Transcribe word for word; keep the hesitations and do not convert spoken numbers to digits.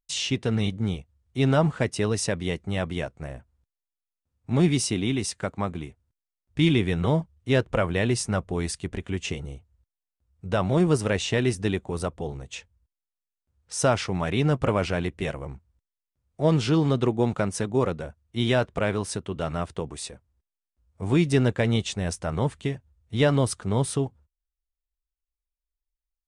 считанные дни, и нам хотелось объять необъятное. Мы веселились как могли. Пили вино и отправлялись на поиски приключений. Домой возвращались далеко за полночь. Сашу Марина провожали первым. Он жил на другом конце города, и я отправился туда на автобусе. Выйдя на конечной остановке, я нос к носу